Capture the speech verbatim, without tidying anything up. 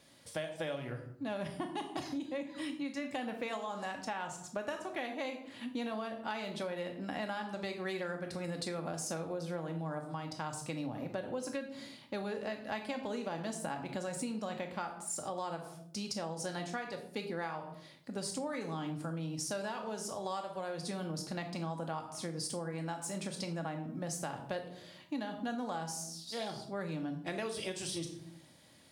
Fa- failure. No, you, you did kind of fail on that task, but that's okay. Hey, you know what? I enjoyed it, and, and I'm the big reader between the two of us, so it was really more of my task anyway. But it was a good. It was. I, I can't believe I missed that because I seemed like I caught a lot of details, and I tried to figure out the storyline for me. So that was a lot of what I was doing was connecting all the dots through the story, and that's interesting that I missed that. But you know, nonetheless, yeah, we're human. And that was interesting.